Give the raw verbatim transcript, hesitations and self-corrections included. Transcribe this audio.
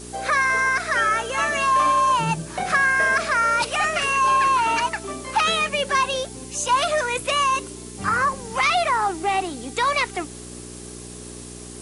Ha ha, you're it! Ha ha, you're it! Hey, everybody! Shay, who is it? All right already. You don't have to